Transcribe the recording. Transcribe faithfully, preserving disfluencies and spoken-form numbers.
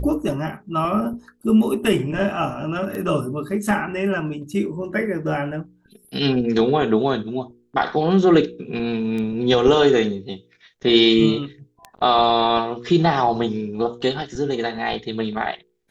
Quốc chẳng hạn, nó cứ mỗi tỉnh nó ở nó lại đổi một khách sạn, đấy là mình chịu không tách được đoàn đâu. Ừ, đúng rồi, đúng rồi, đúng rồi. Bạn cũng du lịch ừm, nhiều nơi rồi nhỉ? thì, thì Ừ. ờ, khi nào mình lập kế hoạch du lịch dài ngày thì mình phải